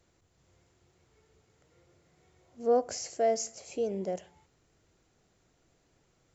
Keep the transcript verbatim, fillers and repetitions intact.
вокс фест финдер